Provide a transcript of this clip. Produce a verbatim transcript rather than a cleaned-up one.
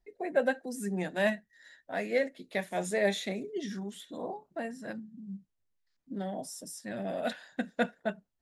e cuida da cozinha, né? Aí ele que quer fazer, achei injusto, mas é... Nossa Senhora!